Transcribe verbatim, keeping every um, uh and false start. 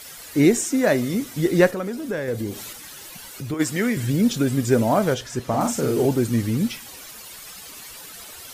esse aí, e, e aquela mesma ideia, Bill, dois mil e vinte, dois mil e dezenove, acho que se passa, ou dois mil e vinte,